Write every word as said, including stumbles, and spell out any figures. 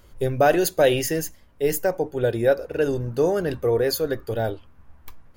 En varios países esta popularidad redundó en el progreso electoral.